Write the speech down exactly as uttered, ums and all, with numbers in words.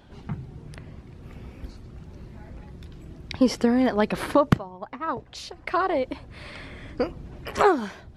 He's throwing it like a football. Ouch. I caught it.